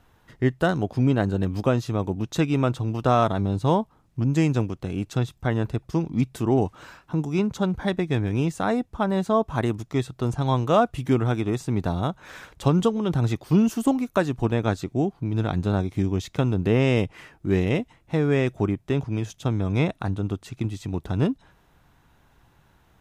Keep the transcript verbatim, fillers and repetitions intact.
일단 뭐 국민 안전에 무관심하고 무책임한 정부다라면서 문재인 정부 때 이천십팔 년 태풍 위투로 한국인 천팔백여 명이 사이판에서 발에 묶여 있었던 상황과 비교를 하기도 했습니다. 전 정부는 당시 군 수송기까지 보내가지고 국민을 안전하게 교육을 시켰는데 왜 해외에 고립된 국민 수천 명의 안전도 책임지지 못하는